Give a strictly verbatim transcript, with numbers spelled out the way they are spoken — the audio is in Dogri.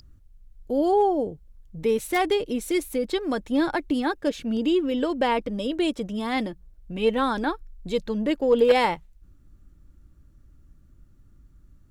ओह्! देसै दे इस हिस्से च मतियां हट्टियां कश्मीरी विलो बैट नेईं बेचदियां हैन। में र्‌हान आं जे तुं'दे कोल एह् है।